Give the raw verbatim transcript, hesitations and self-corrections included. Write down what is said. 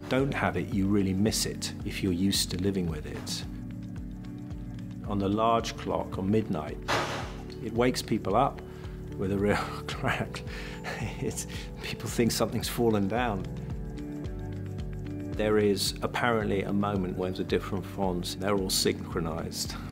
Don't have it, you really miss it if you're used to living with it. On the large clock on midnight, it wakes people up with a real crack. It's, people think something's fallen down. There is apparently a moment when the different fonts, they're all synchronized.